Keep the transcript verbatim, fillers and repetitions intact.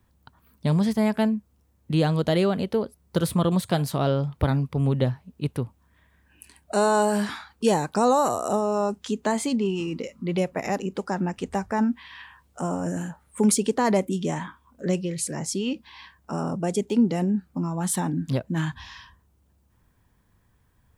Yang mau saya tanyakan, di anggota dewan itu terus merumuskan soal peran pemuda itu? Uh, ya kalau uh, kita sih di, di D P R itu karena kita kan uh, fungsi kita ada tiga, legislasi, uh, budgeting dan pengawasan. Yep. Nah